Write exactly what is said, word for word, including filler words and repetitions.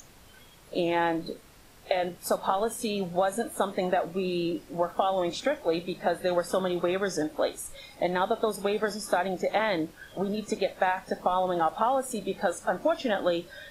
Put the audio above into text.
And, and so policy wasn't something that we were following strictly because there were so many waivers in place. And now that those waivers are starting to end, we need to get back to following our policy because, unfortunately,